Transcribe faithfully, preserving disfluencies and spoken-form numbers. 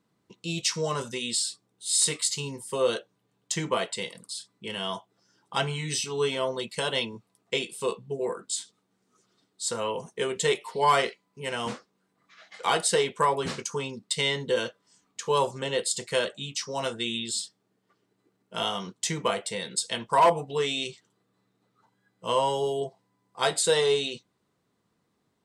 each one of these sixteen foot two by tens. You know, I'm usually only cutting eight foot boards, so it would take quite, you know, I'd say probably between ten to twelve minutes to cut each one of these um, two by tens, and probably, oh, I'd say